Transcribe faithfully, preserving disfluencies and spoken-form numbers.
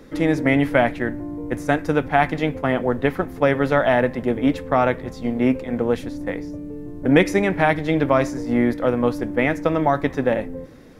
Protein is manufactured. It's sent to the packaging plant where different flavors are added to give each product its unique and delicious taste. The mixing and packaging devices used are the most advanced on the market today.